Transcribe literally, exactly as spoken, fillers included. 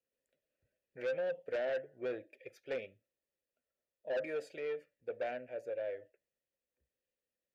Drummer Brad Wilk explained, Audioslave, the band has arrived.